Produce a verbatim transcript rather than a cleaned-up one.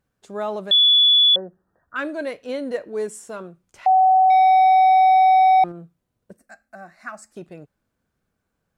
It's relevant. I'm going to end it with some uh, uh, housekeeping.